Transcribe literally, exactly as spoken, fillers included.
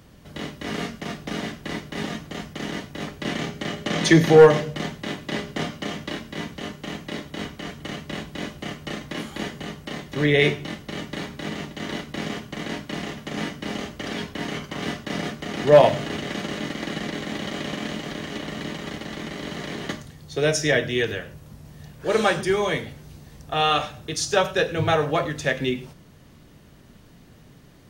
two four. three eight. Roll. So that's the idea there. What am I doing? Uh, it's stuff that no matter what your technique,